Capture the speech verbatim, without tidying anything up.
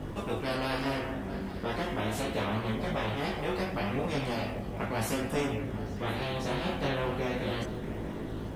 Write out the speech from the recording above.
Ukulele, và các bạn sẽ chọn những cái bài hát nếu các bạn muốn nghe nhạc hoặc là xem phim, và An sẽ hát karaoke cho em.